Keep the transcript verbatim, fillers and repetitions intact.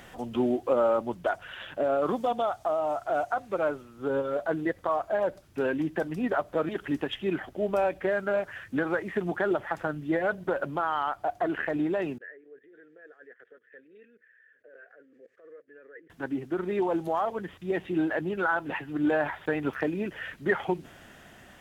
منذ مدة. ربما أبرز اللقاءات لتمهيد الطريق لتشكيل الحكومة كان للرئيس المكلف حسن دياب مع الخليلين، أي وزير المال علي حسن خليل المقرب من الرئيس نبيه بري والمعاون السياسي للأمين العام لحزب الله حسين الخليل، بحضور